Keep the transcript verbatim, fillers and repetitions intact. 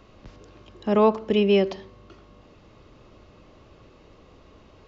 рок привет